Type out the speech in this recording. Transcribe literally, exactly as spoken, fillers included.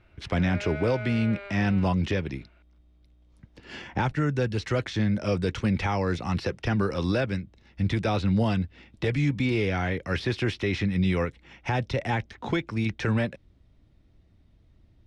its financial well-being and longevity. After the destruction of the Twin Towers on September eleventh in two thousand one, W B A I, our sister station in New York, had to act quickly to rent